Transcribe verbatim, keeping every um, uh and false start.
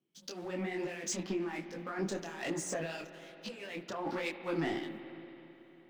the women that are taking like the brunt of that instead of, hey, like don't rape women.